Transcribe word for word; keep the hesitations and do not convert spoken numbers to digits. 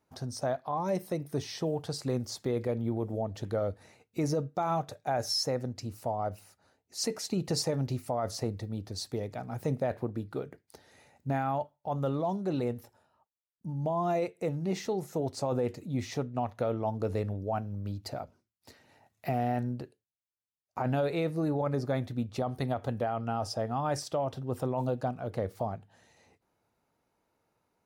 and say, I think the shortest length spear gun you would want to go is about a seventy-five, sixty to seventy-five centimeter spear gun. I think that would be good. Now, on the longer length, my initial thoughts are that you should not go longer than one meter. And I know everyone is going to be jumping up and down now saying, oh, I started with a longer gun. Okay, fine.